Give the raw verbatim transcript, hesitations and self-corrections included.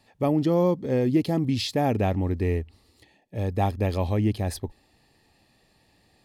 و اونجا یکم بیشتر در مورد دغدغه‌های کسب و